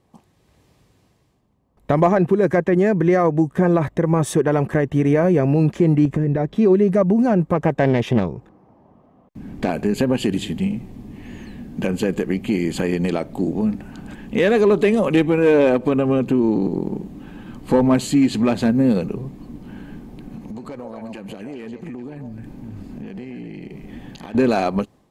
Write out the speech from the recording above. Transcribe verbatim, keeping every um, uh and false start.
Tambahan pula katanya beliau bukanlah termasuk dalam kriteria yang mungkin dikehendaki oleh Gabungan Pakatan Nasional. Tak ada, saya masih di sini. Dan saya tak fikir saya ni laku pun. Yalah, kalau tengok daripada apa nama tu formasi sebelah sana tu, bukan orang macam saya yang diperlukan. Jadi adalah